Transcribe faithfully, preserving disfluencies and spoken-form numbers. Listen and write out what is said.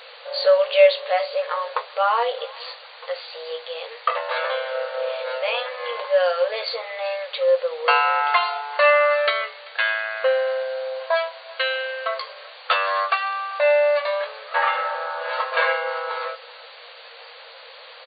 soldiers passing on by. It's a sea again. Then you go listening to the wind.